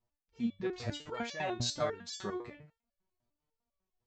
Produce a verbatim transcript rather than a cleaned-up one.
He dipped his brush and started stroking.